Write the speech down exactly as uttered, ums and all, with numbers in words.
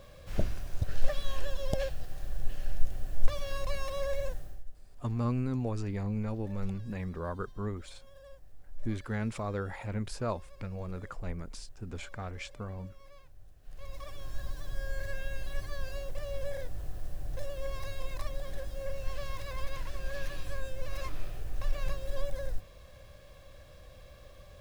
Among them was a young nobleman named Robert Bruce, whose grandfather had himself been one of the claimants to the Scottish throne.